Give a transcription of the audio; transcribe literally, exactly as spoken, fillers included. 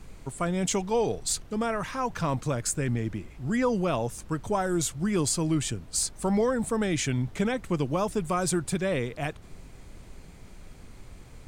For financial goals, no matter how complex they may be. Real wealth requires real solutions. For more information, connect with a wealth advisor today at